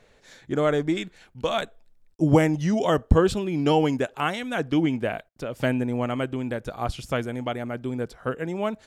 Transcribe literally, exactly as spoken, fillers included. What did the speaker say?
You know what I mean? But when you are personally knowing that I am not doing that to offend anyone, I'm not doing that to ostracize anybody, I'm not doing that to hurt anyone,